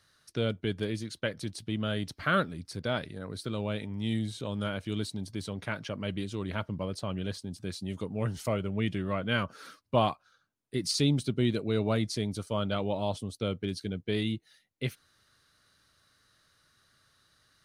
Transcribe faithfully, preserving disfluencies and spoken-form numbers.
third bid that is expected to be made apparently today. You know, we're still awaiting news on that. If you're listening to this on catch up, maybe it's already happened by the time you're listening to this and you've got more info than we do right now. But it seems to be that we're waiting to find out what Arsenal's third bid is going to be. If